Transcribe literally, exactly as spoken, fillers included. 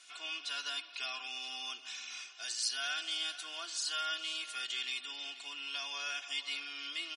تذكرون الزانية والزاني فاجلدوا كل واحد من